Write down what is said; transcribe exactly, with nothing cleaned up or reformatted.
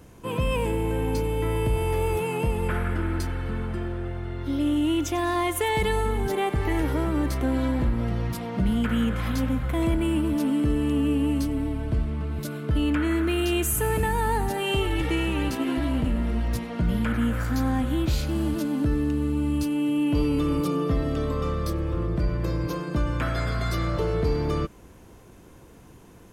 ले जा जरूरत हो तो मेरी धड़कने, इनमें सुनाई देगी मेरी ख्वाहिशें।